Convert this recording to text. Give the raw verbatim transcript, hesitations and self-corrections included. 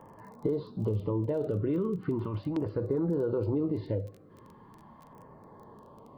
És des del deu d'abril fins al cinc de setembre de dos mil disset.